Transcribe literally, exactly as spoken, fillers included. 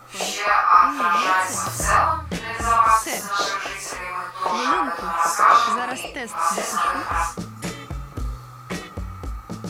się отражается в целом на безопасности наших жителей. Мы тоже об этом расскажем. Зараз тест запишу.